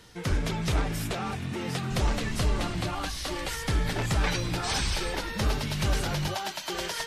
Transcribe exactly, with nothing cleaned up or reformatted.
Try to stop this, walk until I'm nauseous, cause I will not quit, not because I want this.